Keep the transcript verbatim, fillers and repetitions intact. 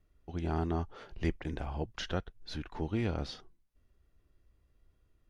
Südkoreaner lebt in der Hauptstadt Südkoreas.